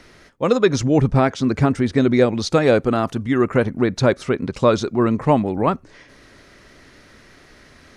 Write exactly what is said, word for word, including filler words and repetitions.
One of the biggest water parks in the country is going to be able to stay open after bureaucratic red tape threatened to close it. We're in Cromwell, right?